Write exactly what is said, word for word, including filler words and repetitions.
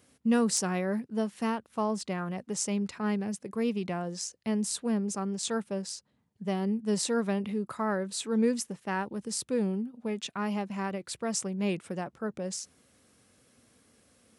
No, sire, the fat falls down at the same time as the gravy does, and swims on the surface. Then the servant who carves removes the fat with a spoon, which I have had expressly made for that purpose.